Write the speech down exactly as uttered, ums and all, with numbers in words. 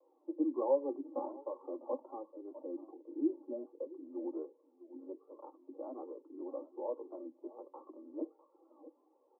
Im Browser gibt es einfach podcast helden punkt de slash Episode sechsundachtzig ein, also Episode als Wort und dann die Ziffer acht und sechs.